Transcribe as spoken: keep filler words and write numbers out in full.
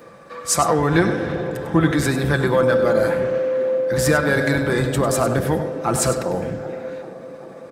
ሳኦልም ሁሉ ጊዜ ይፈልገው ነበር እግዚአብሔር ግን በእጁ አሳልፎ አልሰጠውም